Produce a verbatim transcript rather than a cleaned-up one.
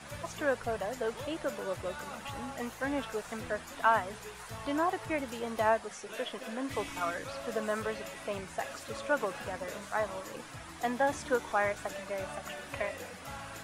Asterocoda, though capable of locomotion and furnished with imperfect eyes, do not appear to be endowed with sufficient mental powers for the members of the same sex to struggle together in rivalry, and thus to acquire secondary sexual traits.